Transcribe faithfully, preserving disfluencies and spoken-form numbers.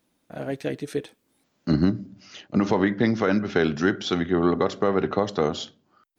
er rigtig, rigtig fedt. Mm-hmm. Og nu får vi ikke penge for at anbefale drip, så vi kan jo godt spørge, hvad det koster os.